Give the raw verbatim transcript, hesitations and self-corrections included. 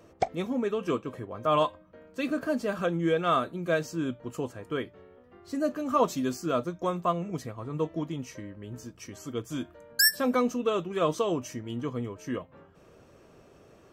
年后没多久就可以玩到了。这一颗看起来很圆啊，应该是不错才对。现在更好奇的是啊，这官方目前好像都固定取名字，取四个字。像刚出的独角兽取名就很有趣哦。